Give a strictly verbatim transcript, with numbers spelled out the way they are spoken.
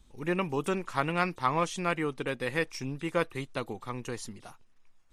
우리는 모든 가능한 방어 시나리오들에 대해 준비가 돼 있다고 강조했습니다.